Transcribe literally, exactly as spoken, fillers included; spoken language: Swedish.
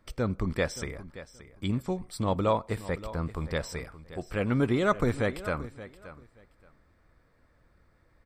effekten punkt se, info snabel-a effekten punkt se och prenumerera på Effekten.